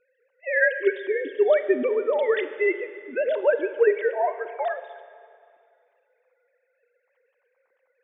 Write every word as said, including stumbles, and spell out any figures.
Which seems to like him, but was already taken. Then the legislature offers